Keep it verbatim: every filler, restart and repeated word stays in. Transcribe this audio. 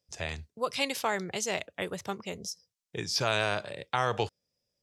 ten. What kind of farm is it out with pumpkins? It's uh, arable.